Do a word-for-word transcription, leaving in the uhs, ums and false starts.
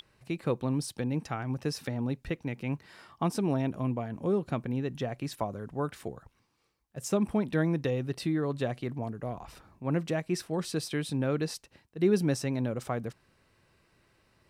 Jackie Copeland was spending time with his family picnicking on some land owned by an oil company that Jackie's father had worked for. At some point during the day, the two-year-old Jackie had wandered off. One of Jackie's four sisters noticed that he was missing and notified their